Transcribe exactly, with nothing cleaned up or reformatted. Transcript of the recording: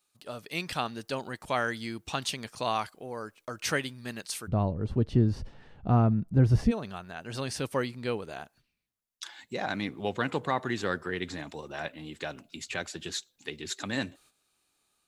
of income that don't require you punching a clock or, or trading minutes for dollars, which is, um, there's a ceiling on that. There's only so far you can go with that. Yeah. I mean, well, rental properties are a great example of that. And you've got these checks that just, they just come in.